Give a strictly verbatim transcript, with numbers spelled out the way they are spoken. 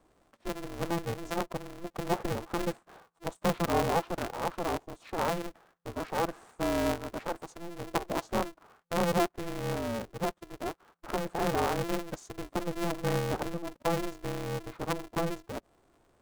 زمان يعني زمان كان ممكن واحد يبقى مخلف خمستاشر أو عشرة عشرة أو خمستاشر عيل مبقاش عارف مبقاش عارف أساميهم من بعض أصلا. هو دلوقتي دلوقتي بيبقى مخلف عيل أو عيلين بس بيهتم بيهم، بيعلمهم كويس، بيشربهم كويس.